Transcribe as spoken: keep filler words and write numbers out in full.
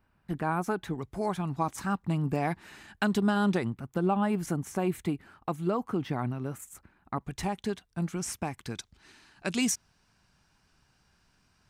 to Gaza to report on what's happening there and demanding that the lives and safety of local journalists are protected and respected. At least